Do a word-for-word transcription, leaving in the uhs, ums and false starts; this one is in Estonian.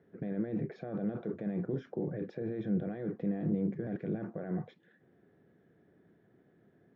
Meile meeldiks saada natukenegi usku, et see seisund on ajutine ning ühel hetkel läheb paremaks.